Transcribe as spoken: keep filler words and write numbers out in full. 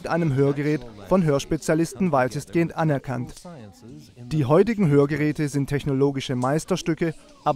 einem Hörgerät von Hörspezialisten weitestgehend anerkannt. Die heutigen Hörgeräte sind technologische Meisterstücke, aber